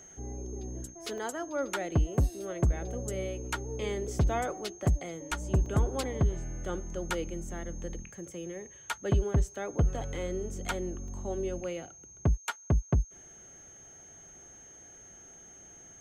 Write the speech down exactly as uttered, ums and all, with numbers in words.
So now that we're ready, you want to grab the wig and start with the ends. You don't want to just dump the wig inside of the container, but you want to start with the ends and comb your way up.